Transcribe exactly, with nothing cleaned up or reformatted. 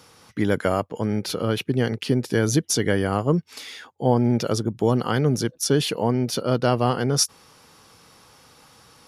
Spiele gab. Und äh, ich bin ja ein Kind der siebziger Jahre und also geboren einundsiebzig und äh, da war eine